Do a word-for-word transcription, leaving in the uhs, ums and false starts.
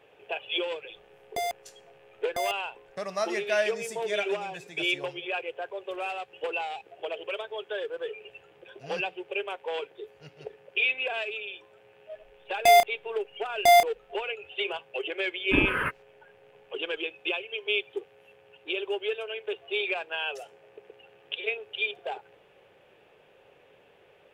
estaciones. Pero, ah, Pero nadie cae ni siquiera en investigación. Inmobiliaria está controlada por la, por la Suprema Corte, bebé, ¿Mm? por la Suprema Corte. Y de ahí sale el título falso por encima. Óyeme bien, óyeme bien, de ahí mismito. Y el gobierno no investiga nada. ¿Quién quita